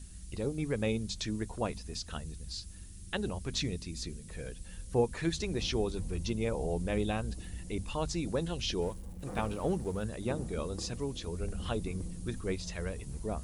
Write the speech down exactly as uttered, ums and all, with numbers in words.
It only remained to requite this kindness, and an opportunity soon occurred. For coasting the shores of Virginia or Maryland, a party went on shore and found an old woman, a young girl, and several children hiding with great terror in the grass.